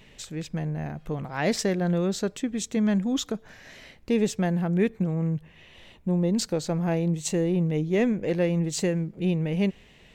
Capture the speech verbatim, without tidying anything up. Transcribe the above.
Hvis man er på en rejse eller noget, så typisk det, man husker, det er, hvis man har mødt nogle, nogle mennesker, som har inviteret en med hjem, eller inviteret en med hen.